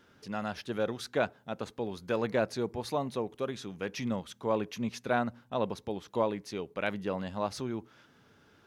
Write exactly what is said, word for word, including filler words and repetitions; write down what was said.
Na návšteve Ruska, a to spolu s delegáciou poslancov, ktorí sú väčšinou z koaličných strán alebo spolu s koalíciou pravidelne hlasujú.